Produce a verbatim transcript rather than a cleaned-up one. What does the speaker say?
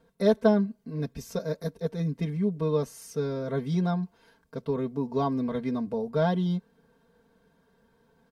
Это, напис... это, это интервью было с раввином, который был главным раввином Болгарии.